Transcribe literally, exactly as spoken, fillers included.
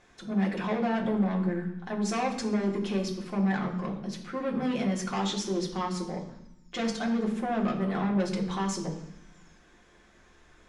When I could hold out no longer, I resolved to lay the case before my uncle as prudently and as cautiously as possible, just under the form of an almost impossible